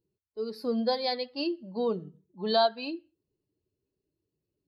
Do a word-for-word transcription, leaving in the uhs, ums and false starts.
तो सुंदर यानी कि गुण, गुलाबी